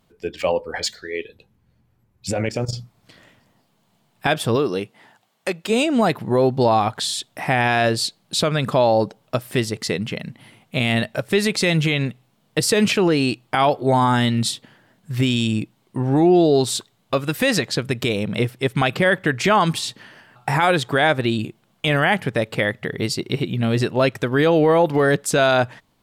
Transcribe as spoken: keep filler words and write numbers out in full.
the developer has created. Does that make sense? Absolutely. A game like Roblox has something called a physics engine. And a physics engine essentially outlines the rules of the physics of the game. If if my character jumps, how does gravity interact with that character? Is it, you know, is it like the real world where it's uh